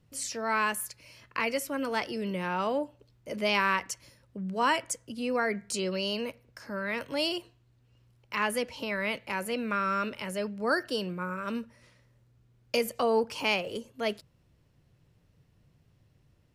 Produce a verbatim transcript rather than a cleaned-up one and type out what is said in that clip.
stressed, I just want to let you know that what you are doing currently as a parent, as a mom, as a working mom is okay. Like,